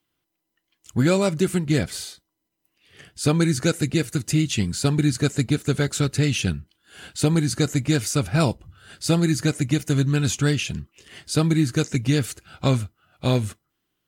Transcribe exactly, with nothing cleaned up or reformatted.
We all have different gifts. Somebody's got the gift of teaching. Somebody's got the gift of exhortation. Somebody's got the gifts of help. Somebody's got the gift of administration. Somebody's got the gift of, of